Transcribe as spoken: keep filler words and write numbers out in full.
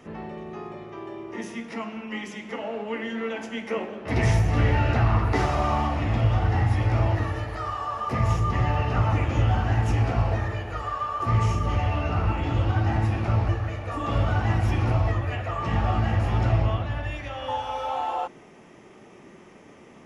Is he come, is he go, will you let me go? Bismillah, no, we will let you go. Bismillah, we will let you go. Bismillah, we will let you go. We will let you go, never, never let you go, let it go.